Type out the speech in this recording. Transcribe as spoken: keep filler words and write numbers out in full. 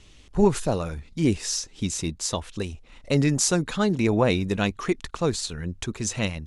"Poor fellow, yes," he said softly, and in so kindly a way that I crept closer and took his hand.